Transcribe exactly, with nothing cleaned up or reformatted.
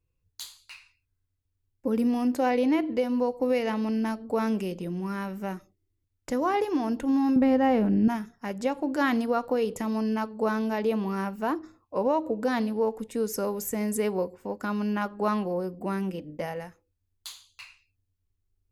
Buli muntu alina eddembe okubeera munnaggwanga eryo mw'ava. Tewali muntu mu mbeera yonna ajja kugaanibwa kweyita munnaggwanga lye mw'ava oba okugaanibwa okukyusa obusenze bwe okufuuka munnaggwanga ow'eggwanga eddala.